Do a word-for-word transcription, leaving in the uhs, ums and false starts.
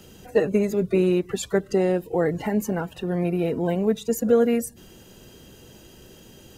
that these would be prescriptive or intense enough to remediate language disabilities.